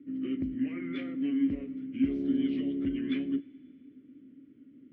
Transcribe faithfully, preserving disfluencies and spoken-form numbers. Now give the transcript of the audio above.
Это моя вина, если не жалко немного.